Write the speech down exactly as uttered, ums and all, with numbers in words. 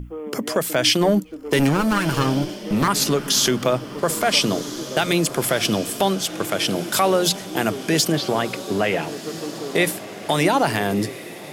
But professional? Then your online home must look super professional. That means professional fonts, professional colors, and a business-like layout. If, on the other hand,